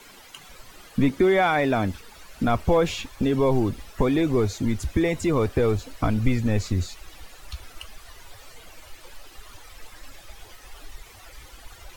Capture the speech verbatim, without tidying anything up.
Victoria Island na posh neighborhood for Lagos with plenty hotels and businesses.